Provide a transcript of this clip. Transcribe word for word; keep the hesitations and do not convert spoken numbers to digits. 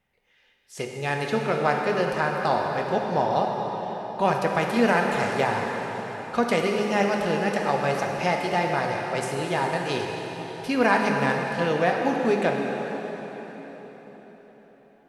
เสร็จงานในช่วงกลางวันก็เดินทางต่อไปพบหมอก่อนจะไปที่ร้านขายยาเข้าใจได้ง่ายๆว่าเธอน่าจะเอาใบสั่งแพทย์ที่ได้มาเนี่ยไปซื้อยานั่นเองที่ร้านแห่งนั้นเธอแวะพูดคุยกับ